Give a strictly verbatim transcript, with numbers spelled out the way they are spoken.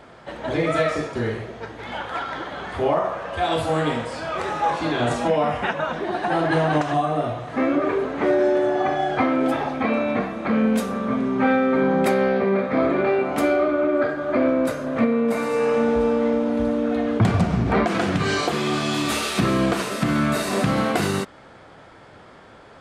I think it's exit three. Four? Californians. She knows. Four.